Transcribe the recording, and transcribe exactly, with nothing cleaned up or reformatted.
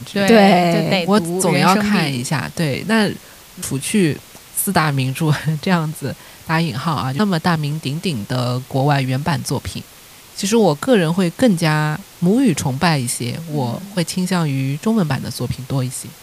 剧，对，我总要看一下。对，那除去四大名著这样子打引号啊，那么大名鼎鼎的国外原版作品，其实我个人会更加母语崇拜一些，我会倾向于中文版的作品多一些。